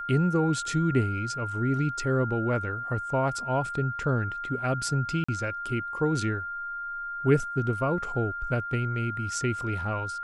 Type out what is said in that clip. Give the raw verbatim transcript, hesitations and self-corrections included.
In those two days of really terrible weather, our thoughts often turned to absentees at Cape Crozier, with the devout hope that they may be safely housed.